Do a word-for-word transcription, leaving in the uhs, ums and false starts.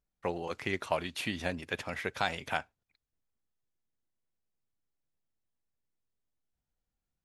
说我可以考虑去一下你的城市看一看。